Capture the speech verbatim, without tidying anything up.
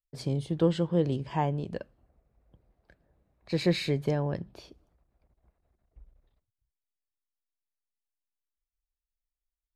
情绪都是会离开你的，只是时间问题。